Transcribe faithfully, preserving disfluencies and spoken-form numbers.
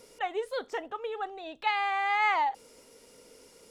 ในที่สุดฉันก็มีวันนี้แก